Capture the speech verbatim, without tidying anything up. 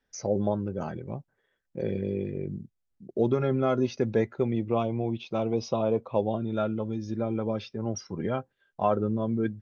Salman'dı galiba. Ee, O dönemlerde işte Beckham, İbrahimovic'ler vesaire, Cavani'ler, Lavezzi'lerle başlayan o furya ardından böyle